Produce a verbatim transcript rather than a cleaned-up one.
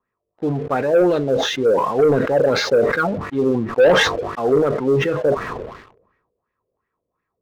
Compareu la nació a una terra seca i un bosc a una pluja febril.